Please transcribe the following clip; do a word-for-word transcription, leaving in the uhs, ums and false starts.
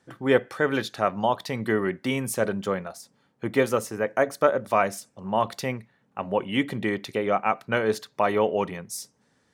We are privileged to have marketing guru Dean Seddon join us, who gives us his expert advice on marketing and what you can do to get your app noticed by your audience.